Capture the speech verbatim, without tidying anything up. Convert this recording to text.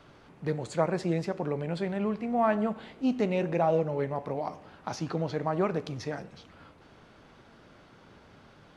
demostrar residencia por lo menos en el último año y tener grado noveno aprobado, así como ser mayor de quince años.